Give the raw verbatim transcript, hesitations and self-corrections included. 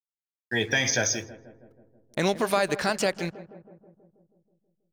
Great. Thanks, Jesse. And we'll provide the contact information